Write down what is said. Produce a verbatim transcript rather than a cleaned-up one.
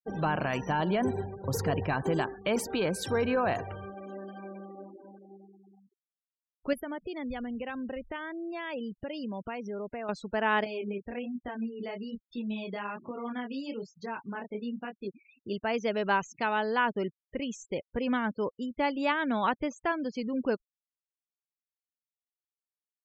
barra Italian o scaricate la S B S Radio App. Questa mattina andiamo in Gran Bretagna, il primo paese europeo a superare le trentamila vittime da coronavirus. Già martedì infatti il paese aveva scavallato il triste primato italiano, attestandosi dunque